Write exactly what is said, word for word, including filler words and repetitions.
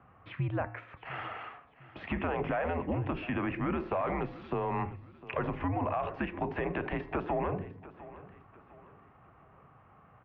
Trilachs. Es gibt einen kleinen Unterschied, aber ich würde sagen, dass ähm, also fünfundachtzig Prozent der Testpersonen